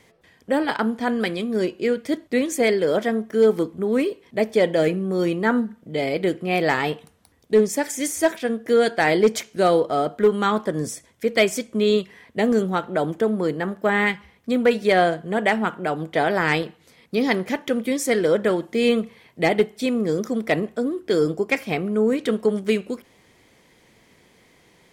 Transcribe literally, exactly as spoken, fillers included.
Đó là âm thanh mà những người yêu thích tuyến xe lửa răng cưa vượt núi đã chờ đợi mười năm để được nghe lại. Đường sắt zigzag răng cưa tại Lithgow ở Blue Mountains, phía tây Sydney, đã ngừng hoạt động trong mười năm qua, nhưng bây giờ nó đã hoạt động trở lại. Những hành khách trong chuyến xe lửa đầu tiên đã được chiêm ngưỡng khung cảnh ấn tượng của các hẻm núi trong công viên quốc